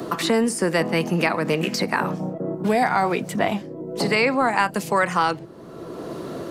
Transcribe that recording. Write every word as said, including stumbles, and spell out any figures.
options so that they can get where they need to go. Where are we today? Today we're at the Ford Hub.